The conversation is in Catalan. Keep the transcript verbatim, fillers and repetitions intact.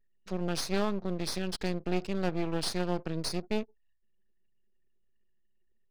Formació en condicions que impliquin la violació del principi